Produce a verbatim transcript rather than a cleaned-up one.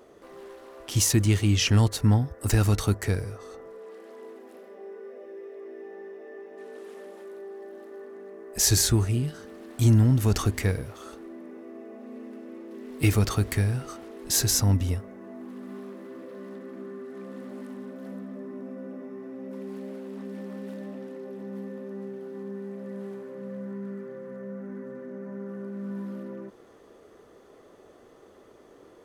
qui se dirige lentement vers votre cœur. Ce sourire inonde votre cœur et votre cœur se sent bien.